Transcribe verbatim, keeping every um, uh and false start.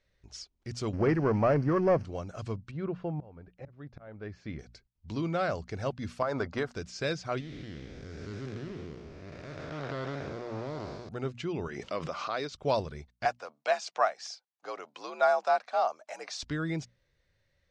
It's a way to remind your loved one of a beautiful moment every time they see it. Blue Nile can help you find the gift that says how you of jewelry of the highest quality at the best price. Go to Blue Nile dot com and experience